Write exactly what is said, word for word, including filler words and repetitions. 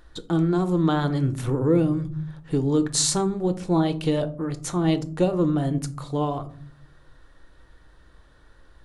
Another man in the room, who looked somewhat like a retired government clerk,